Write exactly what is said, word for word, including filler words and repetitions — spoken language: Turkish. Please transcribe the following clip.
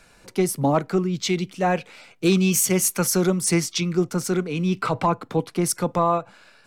Podcast, markalı içerikler, en iyi ses tasarım, ses jingle tasarım, en iyi kapak, podcast kapağı,